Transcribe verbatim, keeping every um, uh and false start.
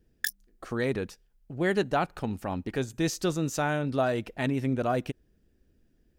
created. Where did that come from? Because this doesn't sound like anything that I can